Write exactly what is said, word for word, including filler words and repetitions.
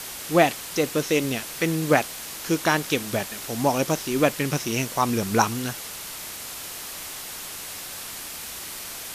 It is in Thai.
แวต เจ็ดเปอร์เซ็นต์ เนี่ยเป็นแวตคือการเก็บแวตผมบอกเลยภาษีแวตเป็นภาษีแห่งความเหลื่อมล้ำนะ